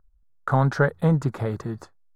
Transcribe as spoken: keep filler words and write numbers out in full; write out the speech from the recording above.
contraindicated